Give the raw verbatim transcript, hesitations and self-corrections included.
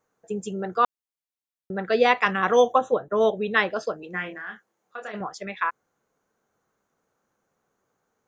จริงๆมันก็มันก็แยกกันนะโรคก็ส่วนโรควินัยก็ส่วนวินัยนะเข้าใจหมอใช่ไหมคะ